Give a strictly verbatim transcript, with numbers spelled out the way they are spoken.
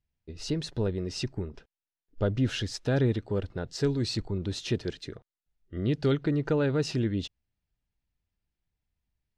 семь с половиной секунд, побивший старый рекорд на целую секунду с четвертью. Не только Николай Васильевич